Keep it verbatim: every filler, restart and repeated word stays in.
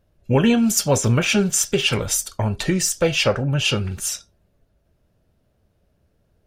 Williams was a mission specialist on two Space Shuttle missions.